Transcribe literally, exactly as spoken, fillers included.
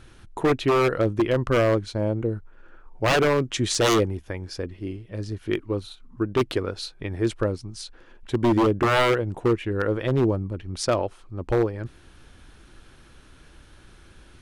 courtier of the Emperor Alexander, "Why don't you say anything?" said he, as if it was ridiculous in his presence to be the adorer and courtier of anyone but himself, Napoleon.